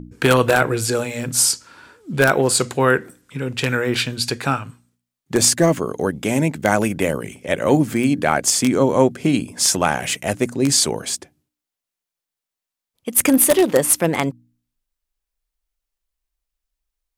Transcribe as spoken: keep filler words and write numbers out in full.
build that resilience that will support, you know, generations to come. Discover Organic Valley Dairy at ov.coop slash ethically sourced. It's Consider This from N.